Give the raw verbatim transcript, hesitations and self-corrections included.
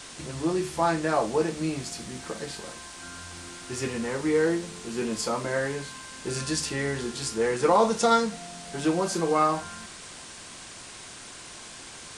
and really find out what it means to be Christ-like. Is it in every area? Is it in some areas? Is it just here? Is it just there? Is it all the time? Or is it once in a while?